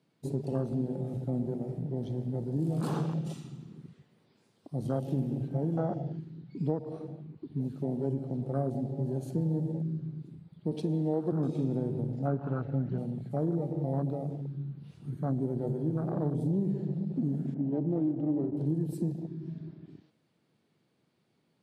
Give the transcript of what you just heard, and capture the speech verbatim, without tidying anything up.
se traži Arkangela Božijeg Gavrila, a zatim Mihajla, dok njihovom velikom prazniku jesenjem to činimo obrnutim redom. Najprije Arkangela Mihajla, pa onda Arkangela Gavrila, a uz njih i u jednoj i u drugoj prilici